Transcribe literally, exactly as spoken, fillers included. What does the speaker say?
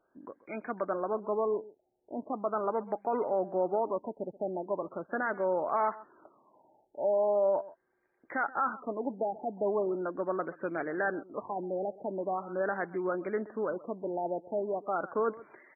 in ka badan laba gobol in ka badan laba boqol oo goobood oo ka tirsan gobolka Sanaag oo ah oo ka ah kan ugu baaxadda weyn gobolada Somaliland waxa meelo kamid ah meelaha diiwaangelintu ay ka bilaabatay qaarkood